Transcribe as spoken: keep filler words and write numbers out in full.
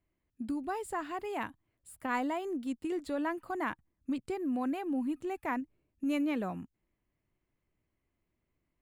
Dubai ᱥᱟᱦᱟᱨ ᱨᱮᱭᱟᱜ ᱥᱠᱟᱭᱼᱞᱟᱭᱤᱱ ᱜᱤᱛᱤᱞ ᱡᱚᱞᱟᱝ ᱠᱷᱚᱱᱟᱜ ᱢᱤᱫᱴᱟᱝ ᱢᱚᱱᱮ ᱢᱩᱦᱤᱛ ᱞᱮᱠᱟᱱ ᱧᱮᱱᱮᱞᱚᱢ ᱾